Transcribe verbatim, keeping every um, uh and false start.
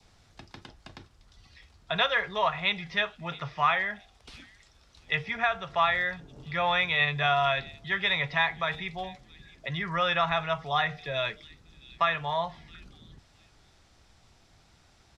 Another little handy tip with the fire, if you have the fire going and uh, you're getting attacked by people and you really don't have enough life to fight them off,